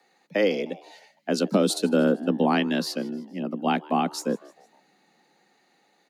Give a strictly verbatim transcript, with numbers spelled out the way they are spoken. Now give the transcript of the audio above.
paid, as opposed to the the blindness and, you know, the black box that